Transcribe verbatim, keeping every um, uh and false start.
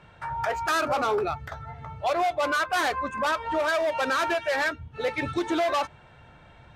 Star बनाऊंगा, और वो बनाता है। कुछ बाप जो है वो बना देते हैं, लेकिन कुछ लोग